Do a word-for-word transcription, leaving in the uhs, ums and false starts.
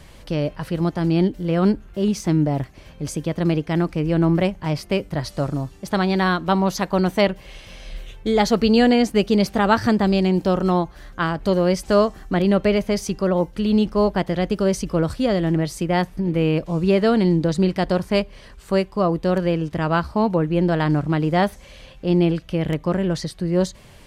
que afirmó también Leon Eisenberg, el psiquiatra americano que dio nombre a este trastorno. Esta mañana vamos a conocer las opiniones de quienes trabajan también en torno a todo esto. Marino Pérez es psicólogo clínico, catedrático de Psicología de la Universidad de Oviedo. En el dos mil catorce fue coautor del trabajo Volviendo a la normalidad, en el que recorre los estudios